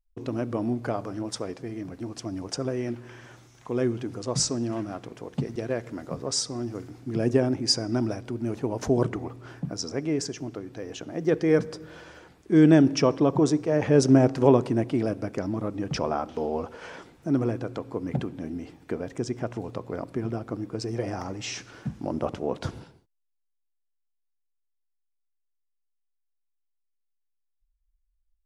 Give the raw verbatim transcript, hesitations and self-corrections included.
Voltam ebben a munkában nyolcvanhét végén, vagy nyolcvannyolc elején, akkor leültünk az asszonnyal, mert ott volt két gyerek, meg az asszony, hogy mi legyen, hiszen nem lehet tudni, hogy hova fordul ez az egész, és mondta, hogy teljesen egyetért. Ő nem csatlakozik ehhez, mert valakinek életbe kell maradni a családból. Nem lehetett akkor még tudni, hogy mi következik. Hát voltak olyan példák, amikor ez egy reális mondat volt.